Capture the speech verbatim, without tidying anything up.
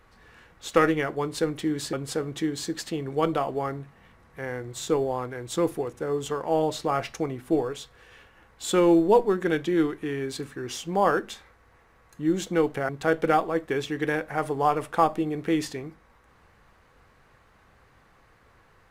starting at one seventy-two dot one sixteen one dot one and so on and so forth. Those are all slash twenty-fours. So what we're going to do is, if you're smart, use Notepad and type it out like this. You're going to have a lot of copying and pasting.